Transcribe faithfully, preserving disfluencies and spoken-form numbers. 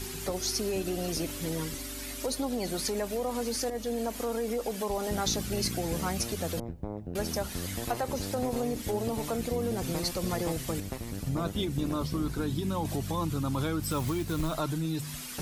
вздовж всієї лінії зіткнення. Основні зусилля ворога зосереджені на прориві оборони наших військ у Луганській та Донецькій областях, а також встановленні повного контролю над містом Маріуполь. На півдні нашої країни окупанти намагаються вийти на адміністрацію